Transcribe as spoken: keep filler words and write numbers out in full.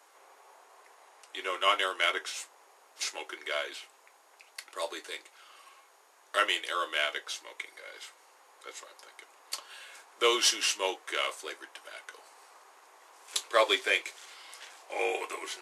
you know, non-aromatics smoking guys probably think, I mean aromatic smoking guys, that's what I'm thinking. Those who smoke uh, flavored tobacco probably think, oh, those